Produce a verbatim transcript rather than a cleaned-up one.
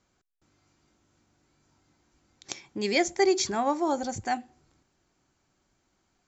невеста речного возраста